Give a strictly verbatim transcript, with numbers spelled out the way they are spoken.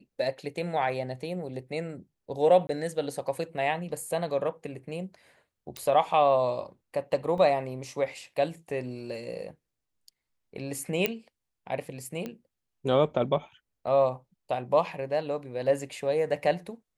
باكلتين معينتين، والاتنين غراب بالنسبه لثقافتنا يعني، بس انا جربت الاتنين وبصراحه كانت تجربه يعني مش وحش. كلت ال... السنيل، عارف السنيل؟ اه، بتاع البحر. اه بتاع البحر ده اللي هو بيبقى لازق شويه، ده كلته.